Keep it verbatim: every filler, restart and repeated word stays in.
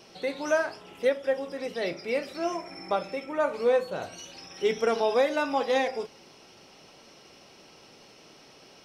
Partículas siempre que utilicéis pienso, partículas gruesas y promovéis la mollejas.